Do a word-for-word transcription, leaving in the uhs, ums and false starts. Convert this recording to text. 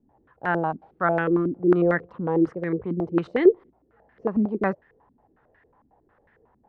uh, from the New York Times giving a presentation. So thank you guys.